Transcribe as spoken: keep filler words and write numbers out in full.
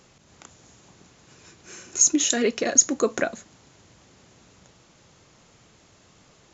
смешарики азбука прав